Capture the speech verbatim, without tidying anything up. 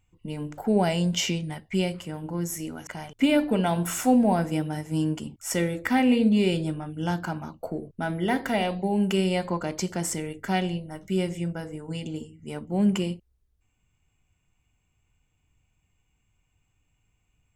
ni mkuu wa nchi na pia kiongozi wa serikali. Pia kuna mfumo wa vyama vingi. Serikali ndiyo yenye mamlaka makuu. Mamlaka ya bunge yako katika serikali na pia vyumba viwili vya bunge